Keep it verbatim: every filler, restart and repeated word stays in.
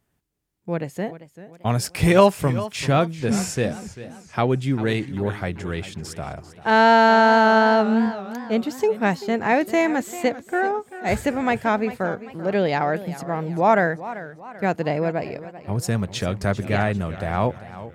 What is it? What is it? On a scale from, from chug to sip, how would you rate your hydration style? Um, interesting question. I would say I'm a sip girl. I sip on my coffee for literally hours and sip on water throughout the day. What about you? I would say I'm a chug type of guy, no doubt.